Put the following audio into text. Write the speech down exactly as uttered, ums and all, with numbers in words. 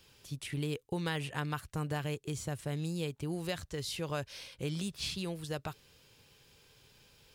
Titulée « Hommage à Martin Darré et sa famille » a été ouverte sur Litchi. On vous a parlé